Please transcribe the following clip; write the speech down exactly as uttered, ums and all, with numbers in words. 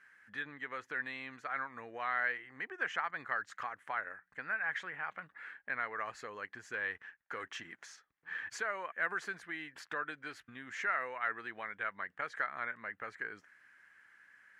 didn't give us their names. I don't know why. Maybe their shopping carts caught fire. Can that actually happen? And I would also like to say, go Chiefs. So ever since we started this new show, I really wanted to have Mike Pesca on it. Mike Pesca is